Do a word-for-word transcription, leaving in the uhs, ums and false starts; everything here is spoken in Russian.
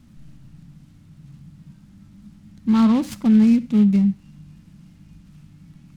морозко на ютубе